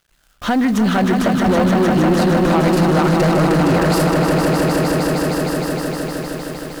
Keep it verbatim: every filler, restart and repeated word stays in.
Hundreds and hundreds of glowing reviews for the products we rocked up over the years.